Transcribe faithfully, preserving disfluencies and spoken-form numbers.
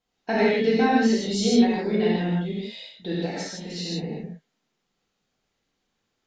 Avec le départ de cette usine, la commune a perdu de taxe professionnelle.